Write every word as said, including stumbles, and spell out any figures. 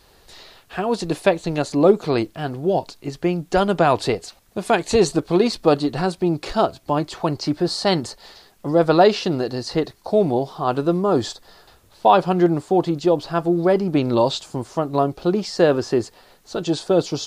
How is it affecting us locally, and what is being done about it? The fact is, the police budget has been cut by twenty percent, a revelation that has hit Cornwall harder than most. five hundred forty jobs have already been lost from frontline police services, such as first responders,